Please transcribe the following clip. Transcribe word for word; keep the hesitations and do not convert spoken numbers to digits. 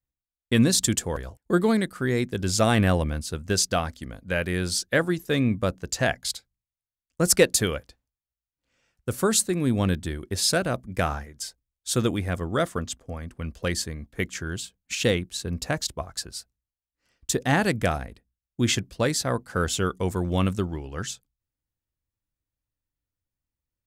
In this tutorial, we're going to create the design elements of this document, that is, everything but the text. Let's get to it. The first thing we want to do is set up guides so that we have a reference point when placing pictures, shapes, and text boxes. To add a guide, we should place our cursor over one of the rulers,